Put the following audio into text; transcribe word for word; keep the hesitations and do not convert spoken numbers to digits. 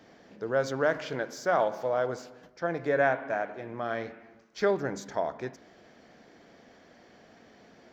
the resurrection itself, well, I was trying to get at that in my children's talk. It's